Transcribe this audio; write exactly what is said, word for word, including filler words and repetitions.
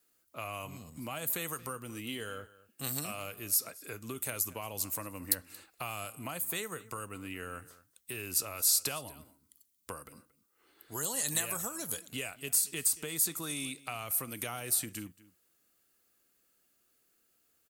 Um, mm. My favorite bourbon of the year mm-hmm. uh, is uh, Luke has the bottles in front of him here. Uh, my favorite bourbon of the year is uh, Stellum bourbon. Really? I never yeah. heard of it. Yeah, it's it's basically uh, from the guys who do